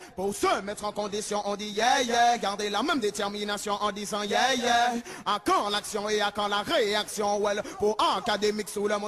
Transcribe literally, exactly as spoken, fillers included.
Pour se mettre en condition, on dit yeah yeah. Garder la même détermination en disant yeah yeah. À quand l'action et à quand la réaction, well, pour académique sous le monde.